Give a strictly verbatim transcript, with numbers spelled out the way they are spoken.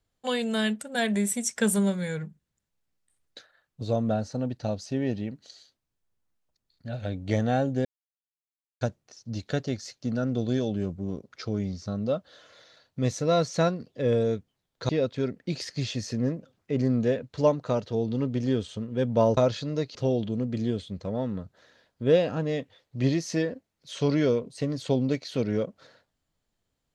oyunlarda neredeyse hiç kazanamıyorum. O zaman ben sana bir tavsiye vereyim. Ya, genelde dikkat, dikkat eksikliğinden dolayı oluyor bu çoğu insanda. Mesela sen e, karşıya atıyorum X kişisinin elinde plum kartı olduğunu biliyorsun ve bal karşındaki ta olduğunu biliyorsun, tamam mı? Ve hani birisi soruyor, senin solundaki soruyor.